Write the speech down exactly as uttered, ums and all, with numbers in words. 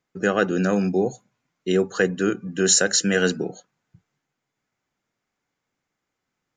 l'opéra de Naumbourg et auprès de de Saxe-Mersebourg.